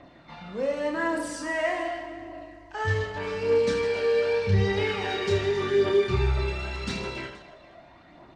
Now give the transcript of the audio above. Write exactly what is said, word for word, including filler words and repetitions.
When I said I need